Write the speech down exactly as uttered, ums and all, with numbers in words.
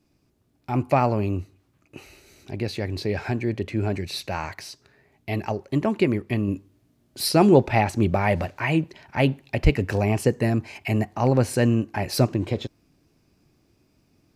I'm following, I guess I can say one hundred to two hundred stocks. And I'll, and don't get me, and some will pass me by, but I, I, I take a glance at them and all of a sudden I, something catches